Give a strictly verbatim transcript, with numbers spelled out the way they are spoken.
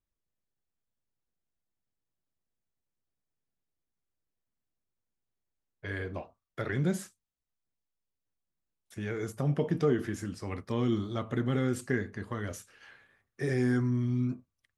Eh, no, ¿te rindes? Sí, está un poquito difícil, sobre todo el- la primera vez que, que juegas. Em,